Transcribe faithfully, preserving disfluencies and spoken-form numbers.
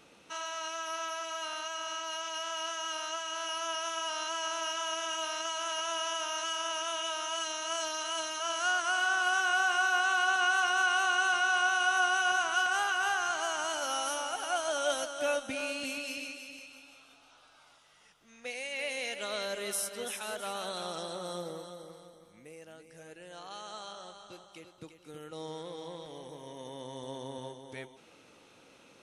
मेरा घर आपके टुकड़ों पे